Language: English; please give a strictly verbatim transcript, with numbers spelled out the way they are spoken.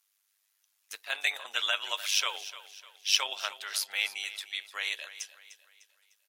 Depending on the level of show, show hunters may need to be braided.